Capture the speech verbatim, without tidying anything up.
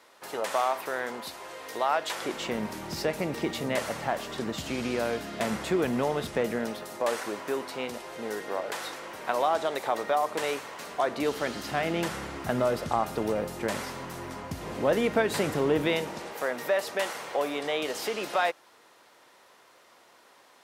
Bathrooms, large kitchen, second kitchenette attached to the studio, and two enormous bedrooms, both with built-in mirrored robes. And a large undercover balcony, ideal for entertaining and those after-work drinks. Whether you're purchasing to live in, for investment, or you need a city-based